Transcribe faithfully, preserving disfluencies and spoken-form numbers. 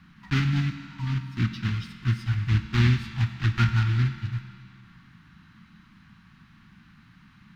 Granite Hall features resemble those of Abraham Lincoln.